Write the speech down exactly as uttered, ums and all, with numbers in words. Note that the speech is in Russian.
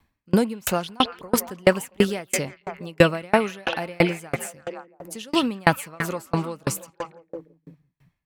Многим сложна просто для восприятия, не говоря уже о реализации. Тяжело меняться во взрослом возрасте.